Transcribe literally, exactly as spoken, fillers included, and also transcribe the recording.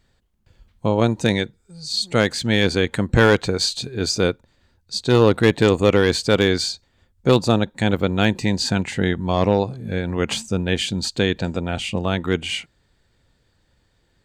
Well, one thing that strikes me as a comparatist is that still a great deal of literary studies builds on a kind of a nineteenth century model in which the nation state and the national language